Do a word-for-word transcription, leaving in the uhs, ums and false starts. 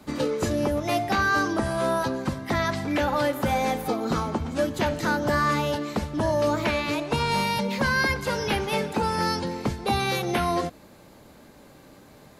Chiều nay có mưa, khắp lối về phường học vui trong thơ ngây. Mùa hè đến hết trong niềm yêu thương để nụ.